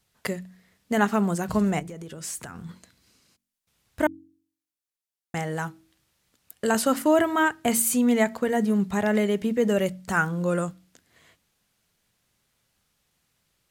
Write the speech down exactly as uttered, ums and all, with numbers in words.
nella famosa commedia di Rostand. Pro- La sua forma è simile a quella di un parallelepipedo rettangolo.